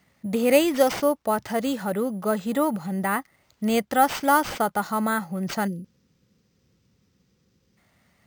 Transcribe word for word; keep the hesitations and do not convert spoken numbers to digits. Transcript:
धेरैजसो पथरीहरू गहिरोभन्दा नेत्रश्ल सतहमा हुन्छन्।